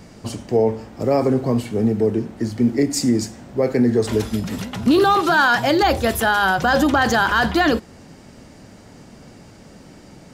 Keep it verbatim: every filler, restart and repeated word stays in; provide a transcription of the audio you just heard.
Support. I don't have any qualms with anybody. It's been eight years. Why can't they just let me be? Ní nọ́mbà ẹlẹ́kẹta gbajúgbajà adẹ́rìn